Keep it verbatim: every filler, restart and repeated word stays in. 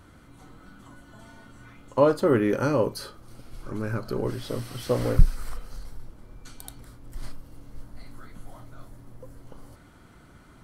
Oh, it's already out. I may have to order some from somewhere.